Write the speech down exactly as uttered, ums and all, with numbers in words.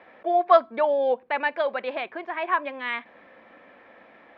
กูฝึกอยู่แต่มันเกิดอุบัติเหตุขึ้นจะให้ทำยังไง